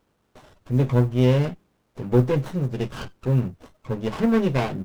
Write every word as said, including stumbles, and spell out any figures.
근데 거기에 못된 친구들이 가끔 거기 할머니가